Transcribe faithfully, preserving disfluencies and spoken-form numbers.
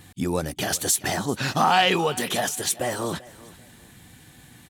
You wanna cast a spell? I want to cast a spell.